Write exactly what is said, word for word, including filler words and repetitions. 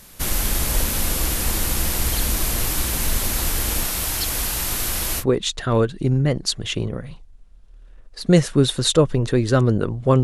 which towered immense machinery. Smith was for stopping to examine them one